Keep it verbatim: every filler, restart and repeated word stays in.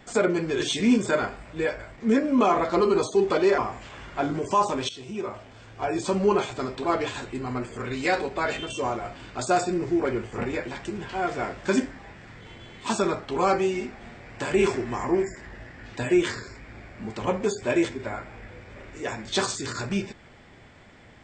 أكثر من عشرين سنة مما ركلوا من السلطة لها المفاصلة الشهيرة يسمونه حسن الترابي إمام الحريات وطارح نفسه على أساس أنه هو رجل حريات، لكن هذا كذب. حسن الترابي تاريخه معروف، تاريخ متربص، تاريخ بتاع يعني شخصي خبيث.